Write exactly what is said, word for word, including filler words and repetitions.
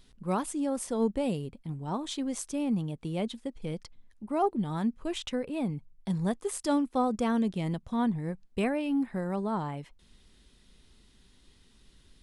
Graciosa obeyed, and while she was standing at the edge of the pit, Grognon pushed her in and let the stone fall down again upon her, burying her alive.